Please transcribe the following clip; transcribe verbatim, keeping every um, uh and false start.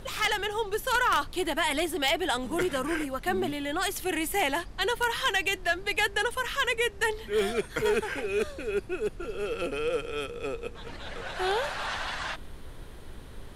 الحالة منهم بسرعة كده بقى. لازم اقابل انجوري ضروري واكمل اللي ناقص في الرسالة. انا فرحانة جدا بجد، انا فرحانة جدا. ها؟